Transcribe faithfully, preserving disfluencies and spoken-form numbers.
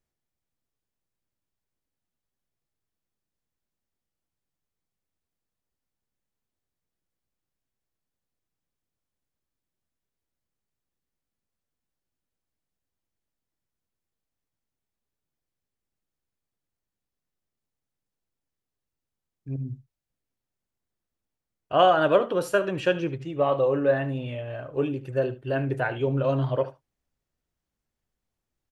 مم. اه انا برضه بستخدم شات جي بي تي، بقعد اقول له يعني آه، قول لي كده البلان بتاع اليوم لو انا هروح